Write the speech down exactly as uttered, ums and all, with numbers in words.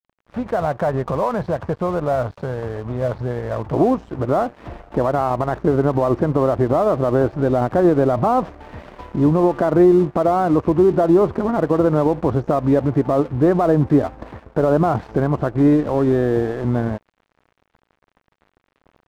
Fica la calle Colón, es el acceso de las eh, vías de autobús, ¿verdad? Que van a, van a acceder de nuevo al centro de la ciudad a través de la calle de la Paz y un nuevo carril para los utilitarios que van a recorrer de nuevo pues esta vía principal de Valencia. Pero además tenemos aquí hoy eh, en